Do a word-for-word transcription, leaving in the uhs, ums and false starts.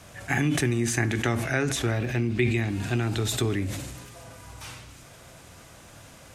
Anthony sent it off elsewhere and began another story.